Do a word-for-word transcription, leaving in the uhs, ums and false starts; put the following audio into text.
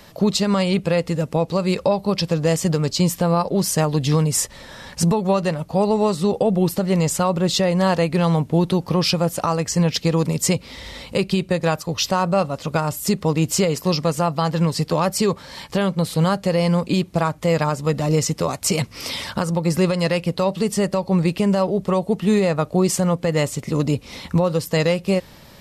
kućama i preti da poplavi oko četrdeset domaćinstava u selu Đunis. Zbog vode na kolovozu obustavljen je saobraćaj na regionalnom putu Kruševac-Aleksinački rudnici. Ekipe gradskog štaba, vatrogasci, policija i služba za vanrednu situaciju trenutno su na terenu i prate razvoj dalje situacije. A zbog izlivanja reke Toplice tokom vikenda u Prokuplju je evakuisano pedeset ljudi. Vodostaj reke